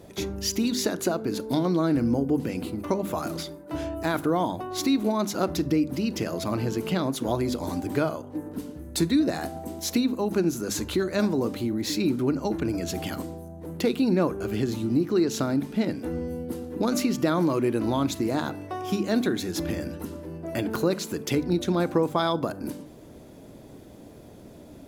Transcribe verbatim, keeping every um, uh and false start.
Steve sets up his online and mobile banking profiles. After all, Steve wants up-to-date details on his accounts while he's on the go. To do that, Steve opens the secure envelope he received when opening his account, taking note of his uniquely assigned PIN. Once he's downloaded and launched the app, he enters his PIN and clicks the Take Me to My Profile button.